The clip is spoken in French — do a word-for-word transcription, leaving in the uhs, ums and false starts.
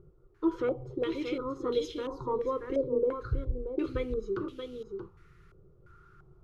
En fait, la en référence fait, à l'espace renvoie à périmètre urbanisé. urbanisé.